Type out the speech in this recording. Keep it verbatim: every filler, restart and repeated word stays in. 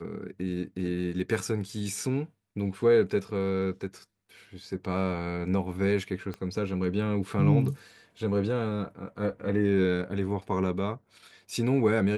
Heu et et les personnes qui y sont, donc ouais, peut-être, heu, peut-être, je sais pas, heu, Norvège, quelque chose comme ça, j'aimerais bien ou Finlande. Mmh. J'aimerais bien a a a aller, heu, aller voir par là-bas. Sinon, ouais, Amérique